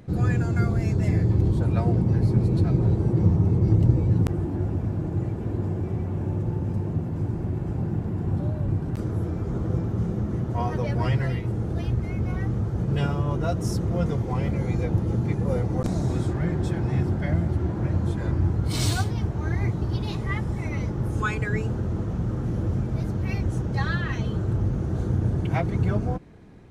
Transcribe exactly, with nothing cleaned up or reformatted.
Going on our way there. Shalom, this is Shalom. Oh, the winery. No, that's for the winery that the people that were was rich and his parents were rich and no they weren't. He didn't have parents. Winery. His parents died. Happy Gilmore?